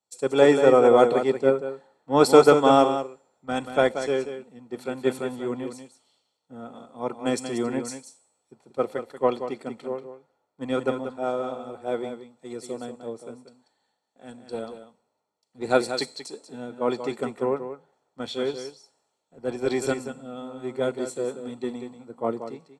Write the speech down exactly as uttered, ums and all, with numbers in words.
stabilizer or a water heater. Most of them are manufactured in different different units, uh, organized units with perfect quality control. Many of them have, are having I S O nine thousand, and uh, we have strict uh, quality control measures. That is the reason uh, we got is uh, maintaining the quality.